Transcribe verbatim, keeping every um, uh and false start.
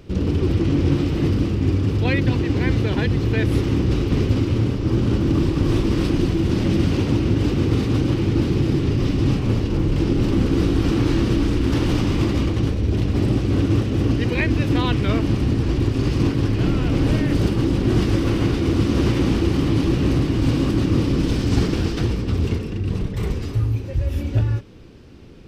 Freu dich auf die Bremse, halt dich fest. Die Bremse ist hart, ne?